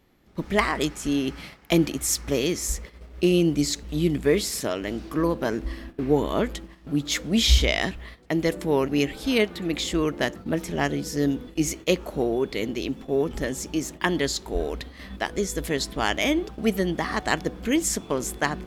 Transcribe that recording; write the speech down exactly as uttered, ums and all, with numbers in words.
popularity and its place in this universal and global world which we share, and therefore we're here to make sure that multilateralism is echoed and the importance is underscored. That is the first one. And within that are the principles that